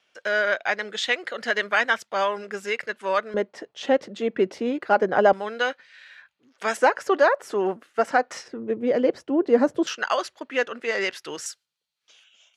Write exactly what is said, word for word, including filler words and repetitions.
äh, einem Geschenk unter dem Weihnachtsbaum gesegnet worden mit ChatGPT, gerade in aller Munde. Was sagst du dazu? Was hat wie wie erlebst du die hast du's schon ausprobiert und wie erlebst du's?